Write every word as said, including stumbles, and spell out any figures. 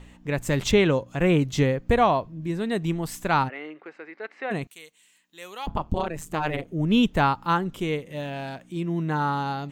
grazie al cielo regge, però bisogna dimostrare in questa situazione che l'Europa può restare unita anche eh, in una